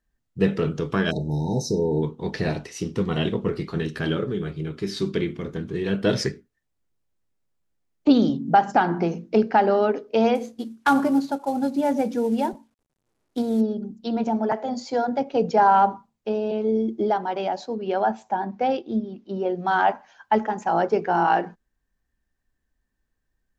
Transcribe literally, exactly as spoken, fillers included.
De pronto pagar más o, o quedarte sin tomar algo, porque con el calor me imagino que es súper importante hidratarse. Sí, bastante. El calor es, y aunque nos tocó unos días de lluvia y, y me llamó la atención de que ya el- la marea subía bastante y, y el mar alcanzaba a llegar